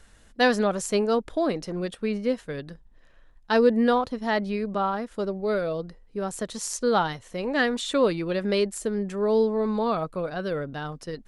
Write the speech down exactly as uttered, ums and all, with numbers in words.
There was not a single point in which we differed. I would not have had you by for the world. You are such a sly thing, I am sure you would have made some droll remark or other about it.